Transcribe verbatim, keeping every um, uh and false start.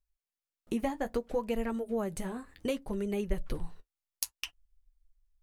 ithathatũ kuongerera mũgwanja nĩ ikũmi na ithatũ.